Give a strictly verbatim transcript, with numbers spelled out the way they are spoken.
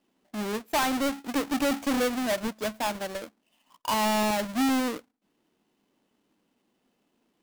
you find it difficult to live here with your family. Uh, you